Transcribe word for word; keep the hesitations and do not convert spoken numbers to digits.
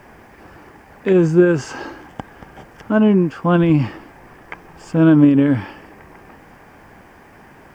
is this one hundred twenty centimeter